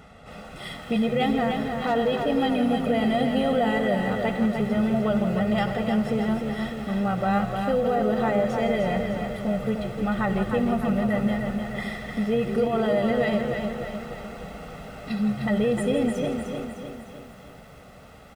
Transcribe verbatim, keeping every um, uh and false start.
बेनिफ्राय आंहा हालदै थेमानि मुख्रायानो गेवला आरो आखाइ थोंसेजों मबाइल हमनानै आखाइ थोंसेजों माबा खेवबाबो हायासै आरो संख्रि मा हालदै थेमाखौनो दानो जि गोबाव लालायलायबाय हालदै एसे एसे